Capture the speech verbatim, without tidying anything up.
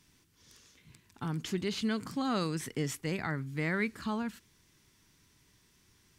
Um, traditional clothes is they are very colorful.